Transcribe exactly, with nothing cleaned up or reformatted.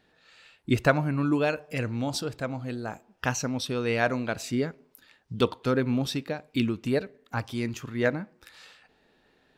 Y estamos en un lugar hermoso, estamos en la Casa Museo de Aaron García, doctor en música y luthier, aquí en Churriana.